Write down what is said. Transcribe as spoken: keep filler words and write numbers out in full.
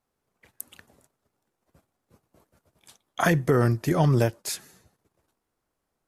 I burned the omelette.